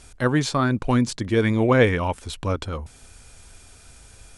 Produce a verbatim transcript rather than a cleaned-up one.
Every sign points to getting away off this plateau.